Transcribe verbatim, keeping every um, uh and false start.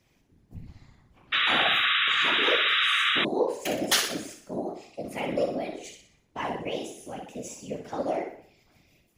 School, citizen, school, inside language, by race, like is your color.